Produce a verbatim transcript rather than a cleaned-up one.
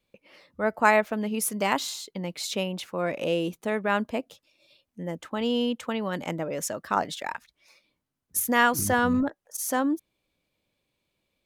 We're acquired from the Houston Dash in exchange for a third-round pick in the twenty twenty-one N W S L College Draft. So now, some some